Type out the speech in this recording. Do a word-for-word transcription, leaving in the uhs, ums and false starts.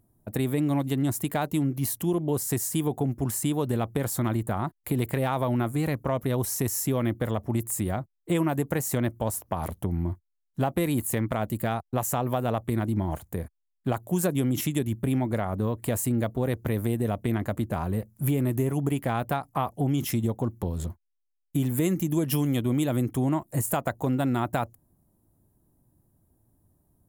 vengono diagnosticati un disturbo ossessivo-compulsivo della personalità che le creava una vera e propria ossessione per la pulizia e una depressione postpartum. La perizia in pratica la salva dalla pena di morte. L'accusa di omicidio di primo grado, che a Singapore prevede la pena capitale, viene derubricata a omicidio colposo. Il ventidue giugno duemilaventuno è stata condannata a